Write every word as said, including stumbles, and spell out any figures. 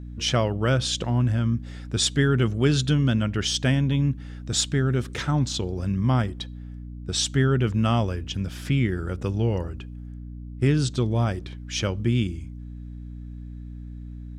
shall rest on him, the spirit of wisdom and understanding, the spirit of counsel and might, the spirit of knowledge and the fear of the Lord. His delight shall be